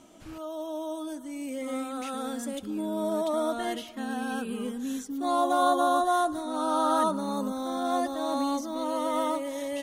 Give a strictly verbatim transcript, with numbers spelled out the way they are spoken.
Roll the ancient monarchy, la la la la la la la.